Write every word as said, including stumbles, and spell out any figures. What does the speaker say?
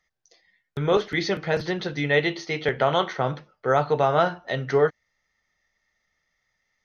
The most recent presidents of the United States are Donald Trump, Barack Obama, and George